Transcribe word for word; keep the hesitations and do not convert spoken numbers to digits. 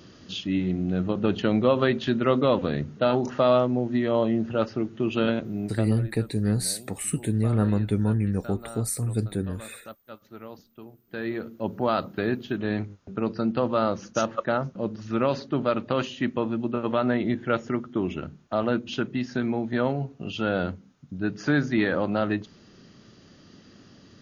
Adrien Quatennens pour soutenir l'amendement numéro trois cent vingt-neuf. tej opłaty, czyli procentowa stawka od wzrostu wartości po wybudowanej infrastrukturze. Ale przepisy mówią, że decyzje o naliczeniu